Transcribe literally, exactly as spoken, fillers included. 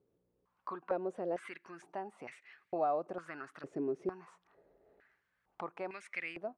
Culpamos a las circunstancias o a otros de nuestras emociones. Porque hemos creído